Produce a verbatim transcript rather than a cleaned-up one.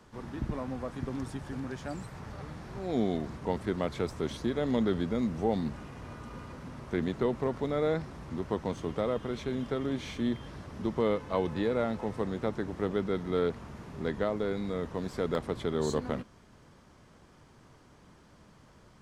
Vorbit până la urmă va fi domnul Sigfrid Mureșan? Nu confirm această știre. În mod evident vom trimite o propunere după consultarea președintelui și după audierea în conformitate cu prevederile legale în Comisia de Afaceri Europene.